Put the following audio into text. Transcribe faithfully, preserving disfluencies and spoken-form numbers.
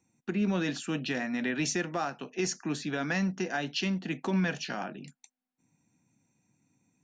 primo del suo genere, riservato esclusivamente ai centri commerciali.